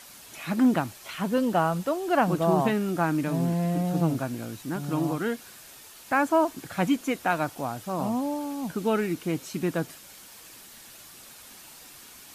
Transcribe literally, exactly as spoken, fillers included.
작은 감. 작은 감, 동그란 뭐 거. 조생감이라고, 네. 조성감이라고 하시나? 어. 그런 거를 따서 가지째 따 갖고 와서 어. 그거를 이렇게 집에다